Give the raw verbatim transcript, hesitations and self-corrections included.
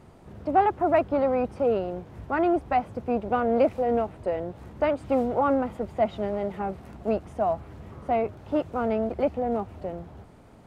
Develop a regular routine. Running is best if you run little and often. Don't just do one massive session and then have weeks off. So keep running little and often.